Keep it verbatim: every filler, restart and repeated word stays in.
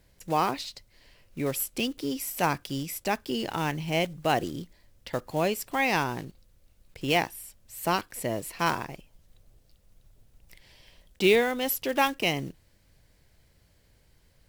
washed, your stinky socky stucky on head buddy, turquoise crayon. P S. Sock says hi. Dear Mister Duncan,